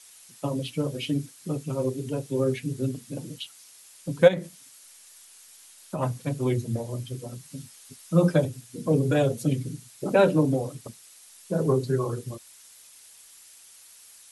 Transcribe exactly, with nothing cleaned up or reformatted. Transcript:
Thomas Jefferson left out of the Declaration of Independence. Okay? I can't believe the morons of that thing. Okay, or the bad thinking. That's no more. That wrote the article.